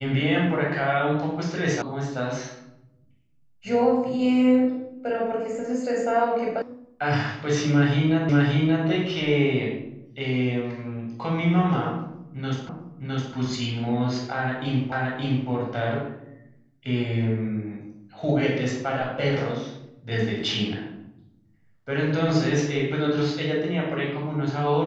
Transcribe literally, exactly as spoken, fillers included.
Bien, bien, por acá un poco estresado. ¿Cómo estás? Yo bien, pero ¿por qué estás estresado? ¿Qué pasó? Ah, pues imagínate, imagínate que em, con mi mamá nos pusimos a, im- a importar em, juguetes para perros desde China. Pero entonces, eh, pues nosotros, ella tenía por ahí como unos ahorros